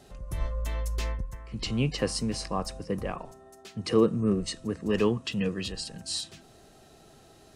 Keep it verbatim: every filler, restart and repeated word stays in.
Continue testing the slots with a dowel until it moves with little to no resistance.